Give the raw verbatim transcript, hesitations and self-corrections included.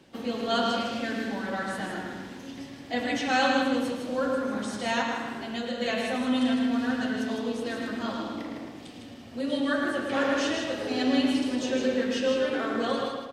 Feel loved and cared for at our center. Every child will feel support from our staff and know that they have someone in their corner that is always there for help. We will work as a partnership with families to ensure that their children are well